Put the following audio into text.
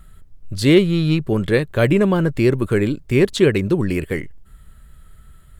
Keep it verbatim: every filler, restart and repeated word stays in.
JEE போன்ற கடினமான தேர்வுகளில் தேர்ச்சி அடைந்து உள்ளீர்கள்.